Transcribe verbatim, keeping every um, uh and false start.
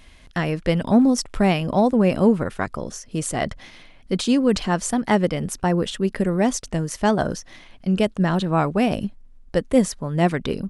"I have been almost praying all the way over, Freckles," he said, "that you would have some evidence by which we could arrest those fellows and get them out of our way, but this will never do.